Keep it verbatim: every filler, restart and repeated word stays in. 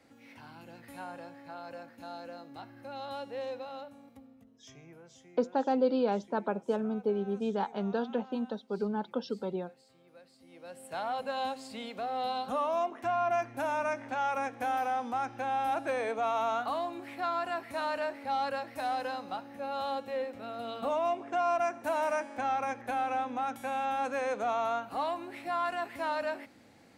Esta galería está parcialmente dividida en dos recintos por un arco superior. Om Hara Hara Hara Hara Mahadeva. Om Hara Hara Hara Hara Mahadeva. Om Hara Hara Hara Hara Mahadeva. Om Hara Hara